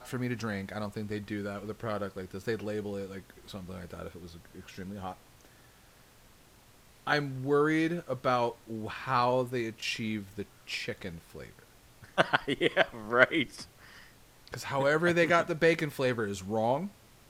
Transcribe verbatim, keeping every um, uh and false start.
for me to drink. I don't think they'd do that with a product like this. They'd label it like something like that if it was extremely hot. I'm worried about how they achieve the chicken flavor. Yeah, right. Because however they got the bacon flavor is wrong.